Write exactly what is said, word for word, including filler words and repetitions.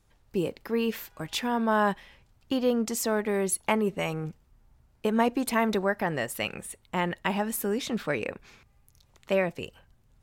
be it grief or trauma, eating disorders, anything, it might be time to work on those things. And I have a solution for you: therapy.